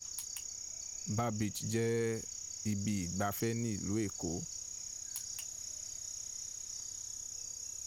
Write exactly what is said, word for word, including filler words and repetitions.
Bar Beach jẹ́ ibi ìgbafẹ́ ní ìlú Èkó.